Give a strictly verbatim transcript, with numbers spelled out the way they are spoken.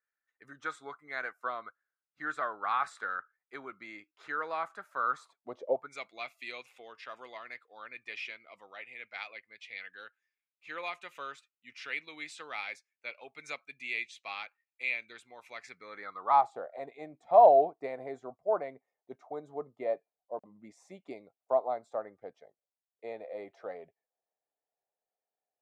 If you're just looking at it from, here's our roster, it would be Kirilloff to first, which opens up left field for Trevor Larnach or an addition of a right-handed bat like Mitch Haniger. Kirilloff to first, you trade Luis Arraez, that opens up the D H spot, and there's more flexibility on the roster. And in tow, Dan Hayes reporting, the Twins would get or be seeking frontline starting pitching in a trade.